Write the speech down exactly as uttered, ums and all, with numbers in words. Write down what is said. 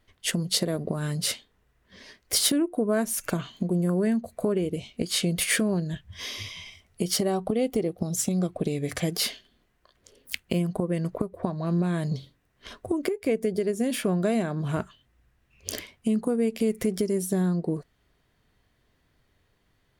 ky'omukira gwangye. Tikirikubaasika ngu nyowe nkukorere ekintu kyona ekirakureetere kunsinga kureebeka gye. Enkobe nikwe kuhwamu amaani kwonka ekeetegereza enshonga yamuha. Enkobe ekeetegereza ngu